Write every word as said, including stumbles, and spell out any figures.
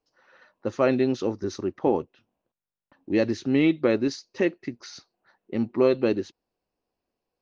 the findings of this report. We are dismayed by these tactics employed by the